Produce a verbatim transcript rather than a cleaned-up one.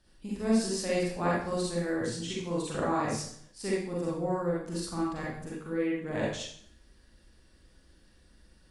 He thrust his face quite close to hers, and she closed her eyes, sick with the horror of this contact with the created wretch.